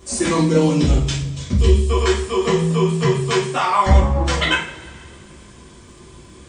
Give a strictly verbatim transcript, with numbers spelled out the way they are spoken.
C'est number one. So, so, so, so, so, so, so,